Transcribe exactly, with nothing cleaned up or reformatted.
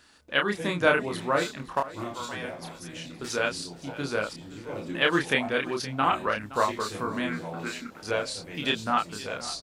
Everything that it was right and proper for man in his position to possess, he possessed. And everything that it was not right and proper for man in his position to possess, he did not possess.